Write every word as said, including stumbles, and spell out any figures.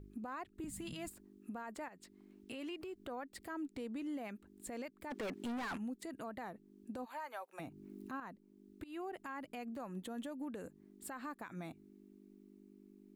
ᱵᱟᱨ P C S Bajaj L E D torch ᱠᱟᱢ table lamp ᱥᱮᱞᱮᱫ ᱠᱟᱛᱮᱫ ᱤᱧᱟᱜ ᱢᱩᱪᱟᱹᱫ ᱚᱨᱰᱟᱨ ᱫᱚᱲᱦᱟ ᱧᱚᱜᱽ ᱢᱮ ᱟᱨ ᱯᱤᱭᱳᱨ ᱟᱨ ᱮᱠᱫᱚᱢ ᱡᱚᱡᱚ ᱜᱩᱰᱟᱹ ᱥᱟᱦᱟ ᱠᱟᱜ ᱢᱮ ᱾